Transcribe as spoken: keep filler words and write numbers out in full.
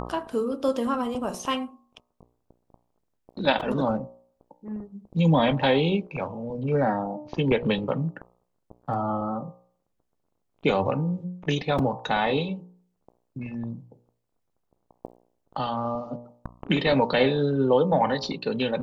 các thứ. Tôi thấy hoa vàng trên quả xanh. Dạ đúng rồi. Ừ. Nhưng mà em thấy kiểu như là phim Việt mình vẫn à, kiểu vẫn đi theo một cái ừm, à, đi theo một cái lối mòn đấy chị, kiểu như là